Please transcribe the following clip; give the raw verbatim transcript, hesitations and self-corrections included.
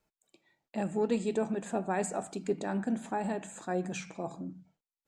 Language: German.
Er wurde jedoch mit Verweis auf die Gedankenfreiheit freigesprochen.